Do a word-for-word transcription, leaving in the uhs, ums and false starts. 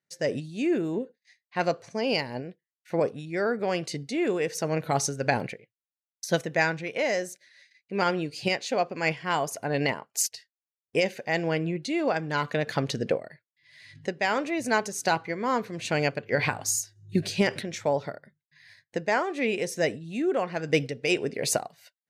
that you have a plan for what you're going to do if someone crosses the boundary. So if the boundary is, hey, Mom, you can't show up at my house unannounced. If and when you do, I'm not going to come to the door. The boundary is not to stop your mom from showing up at your house. You can't control her. The boundary is so that you don't have a big debate with yourself.